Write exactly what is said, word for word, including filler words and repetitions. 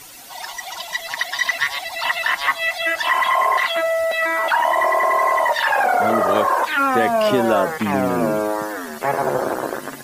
Der Killerbienen.